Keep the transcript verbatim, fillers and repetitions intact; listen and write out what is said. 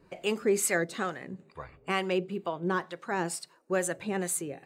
increased serotonin right. and made people not depressed was a panacea.